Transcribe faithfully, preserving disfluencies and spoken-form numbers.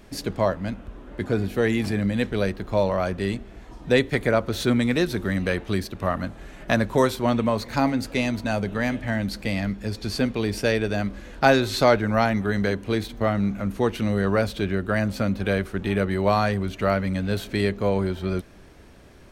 This department, because it's very easy to manipulate the caller I D, they pick it up assuming it is a Green Bay Police Department. And of course, one of the most common scams now, the grandparent scam, is to simply say to them, "Hi, this is Sergeant Ryan, Green Bay Police Department. Unfortunately, we arrested your grandson today for D W I. He was driving in this vehicle. He was with a